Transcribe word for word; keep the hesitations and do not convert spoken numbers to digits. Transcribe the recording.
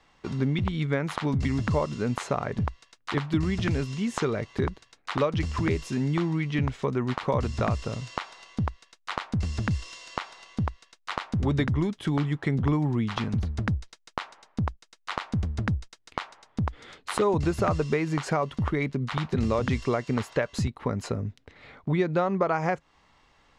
the MIDI events will be recorded inside. If the region is deselected, Logic creates a new region for the recorded data. With the glue tool, you can glue regions. So, these are the basics how to create a beat in Logic like in a step sequencer. We are done, but I have